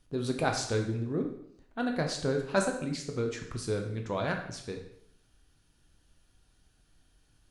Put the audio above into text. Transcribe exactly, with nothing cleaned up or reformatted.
There was a gas stove in the room, and a gas stove has at least the virtue of preserving a dry atmosphere.